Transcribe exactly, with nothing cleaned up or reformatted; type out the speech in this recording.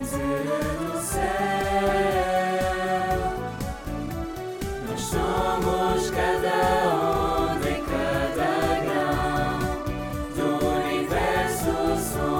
Do céu, nós somos cada onda e cada grão do universo.